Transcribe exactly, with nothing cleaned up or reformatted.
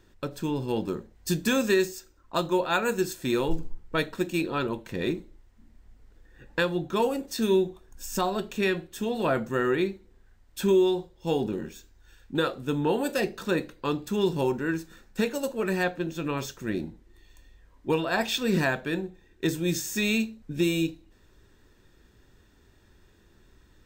a tool holder. To do this, I'll go out of this field by clicking on OK. And we'll go into SolidCAM Tool Library, Tool Holders. Now, the moment I click on Tool Holders, take a look what happens on our screen. What will actually happen is we see the